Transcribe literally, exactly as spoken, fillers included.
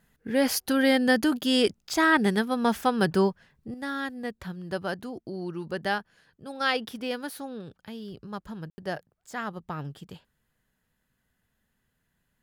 Restaurant ꯑꯗꯨꯒꯤ ꯆꯥꯅꯅꯕ ꯃꯐꯝ ꯑꯗꯨ ꯅꯥꯟꯅ ꯊꯝꯗꯕ ꯑꯗꯨ ꯎꯔꯨꯕꯗ ꯅꯨꯡꯉꯥꯏꯈꯤꯗꯦ ꯑꯃꯁꯨꯡ ꯑꯩ ꯃꯐꯝ ꯑꯗꯨꯗ ꯆꯥꯕ ꯄꯥꯝꯈꯤꯗꯦ꯫